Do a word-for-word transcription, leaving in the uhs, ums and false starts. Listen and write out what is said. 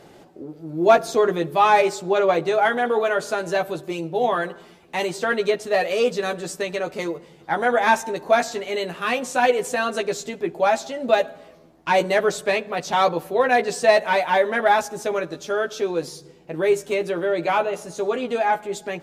what sort of advice, what do I do? I remember when our son Zeph was being born, and he's starting to get to that age, and I'm just thinking, okay, I remember asking the question, and in hindsight, it sounds like a stupid question, but I had never spanked my child before, and I just said, I, I remember asking someone at the church who was had raised kids or very godly, I said, so what do you do after you spank